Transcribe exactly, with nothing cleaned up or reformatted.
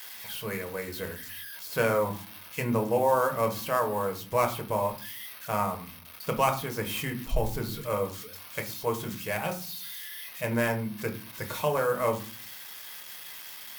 actually a laser. So in the lore of Star Wars, Blaster Bolt, um, the blasters, they shoot pulses of explosive gas, and then the, the color of